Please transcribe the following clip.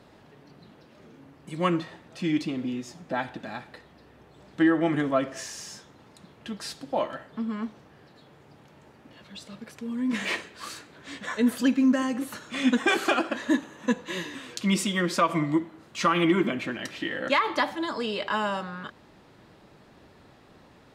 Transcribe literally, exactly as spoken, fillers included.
You won two U T M Bs back to back, but you're a woman who likes to explore. Mm-hmm. Never stop exploring. In sleeping bags. Can you see yourself trying a new adventure next year? Yeah, definitely. Um,